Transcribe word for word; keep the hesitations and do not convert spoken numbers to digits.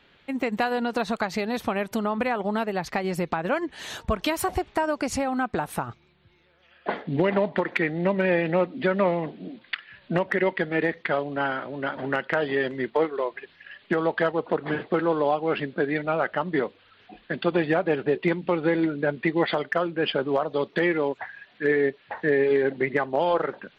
He intentado en otras ocasiones poner tu nombre a alguna de las calles de Padrón. ¿Por qué has aceptado que sea una plaza? Bueno, porque no me, no, yo no, no creo que merezca una, una, una calle en mi pueblo. Yo lo que hago es por mi pueblo, lo hago sin pedir nada a cambio. Entonces ya desde tiempos del, de antiguos alcaldes, Eduardo Otero, eh, eh, Villamor,